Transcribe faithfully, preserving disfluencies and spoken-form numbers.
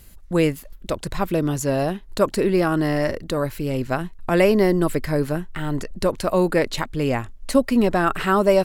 with Doctor Pavlo Mazur, Doctor Uliana Dorofieva, Olena Novikova and Doctor Olga Chaplya, talking about how they are